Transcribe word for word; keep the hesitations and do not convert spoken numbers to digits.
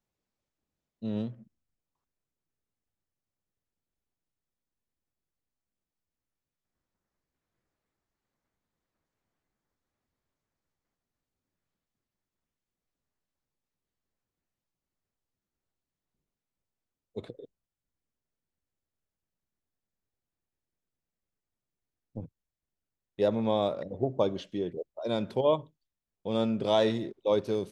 Mhm. Okay. Wir haben immer äh, Hochball gespielt. Einer im Tor und dann drei Leute